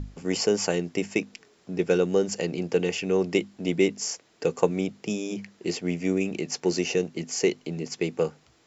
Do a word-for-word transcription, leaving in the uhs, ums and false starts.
recent scientific developments and International date debates the committee is reviewing its position it said in its paper